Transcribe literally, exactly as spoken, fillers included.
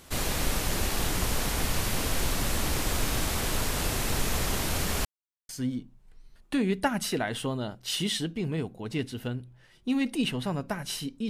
思议。对于大气来说呢，其实并没有国界之分，因为地球上的大气一